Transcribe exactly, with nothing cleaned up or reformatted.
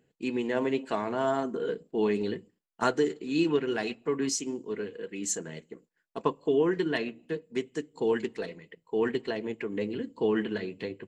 ഈ മിന്നാമിനി കാണാതെ പോയെങ്കിൽ അത് ഈ ഒരു ലൈറ്റ് പ്രൊഡ്യൂസിങ് ഒരു റീസൺ ആയിരിക്കും. അപ്പൊ കോൾഡ് ലൈറ്റ് വിത്ത് കോൾഡ് ക്ലൈമറ്റ്, കോൾഡ് ക്ലൈമറ്റ് ഉണ്ടെങ്കിൽ കോൾഡ് ലൈറ്റ് ആയിട്ട്